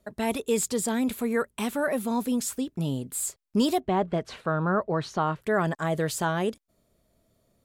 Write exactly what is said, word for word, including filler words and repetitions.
Our bed is designed for your ever-evolving sleep needs. Need a bed that's firmer or softer on either side?